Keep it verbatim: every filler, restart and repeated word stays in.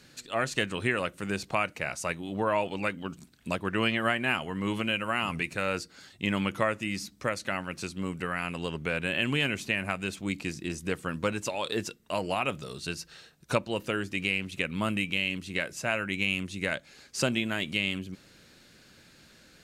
our schedule here, like for this podcast, like we're all like we're like we're doing it right now. We're moving it around because you know McCarthy's press conference has moved around a little bit, and, and we understand how this week is, is different. But it's all it's a lot of those. It's a couple of Thursday games, you got Monday games, you got Saturday games, you got Sunday night games.